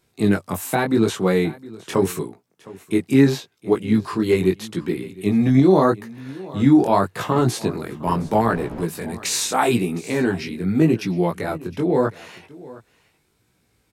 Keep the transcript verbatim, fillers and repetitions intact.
in a, a fabulous way, tofu. It is what you create it to be. In New York, you are constantly bombarded with an exciting energy the minute you walk out the door.